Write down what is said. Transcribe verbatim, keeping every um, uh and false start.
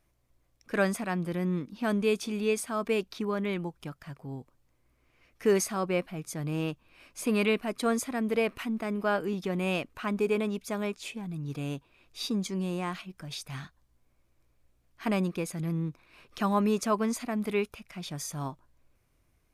그런 사람들은 현대 진리의 사업의 기원을 목격하고 그 사업의 발전에 생애를 바쳐온 사람들의 판단과 의견에 반대되는 입장을 취하는 일에 신중해야 할 것이다. 하나님께서는 경험이 적은 사람들을 택하셔서